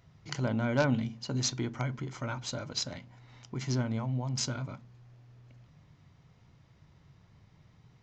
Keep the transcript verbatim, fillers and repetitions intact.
particular node only, so this would be appropriate for an app server, say, which is only on one server.